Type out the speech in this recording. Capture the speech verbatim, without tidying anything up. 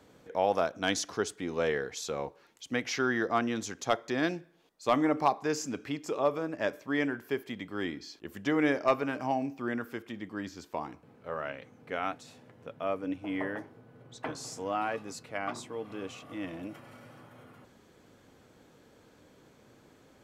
all that nice crispy layer. So just make sure your onions are tucked in. So I'm gonna pop this in the pizza oven at three hundred fifty degrees. If you're doing an oven at home, three hundred fifty degrees is fine. All right, got the oven here. Just gonna slide this casserole dish in.